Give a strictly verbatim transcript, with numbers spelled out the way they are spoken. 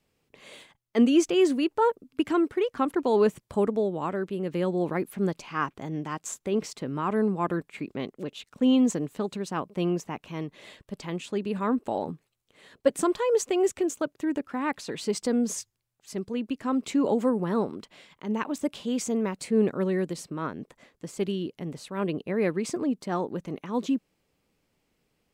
And these days, we've become pretty comfortable with potable water being available right from the tap, and that's thanks to modern water treatment, which cleans and filters out things that can potentially be harmful. But sometimes things can slip through the cracks or systems simply become too overwhelmed. And that was the case in Mattoon earlier this month. The city and the surrounding area recently dealt with an algae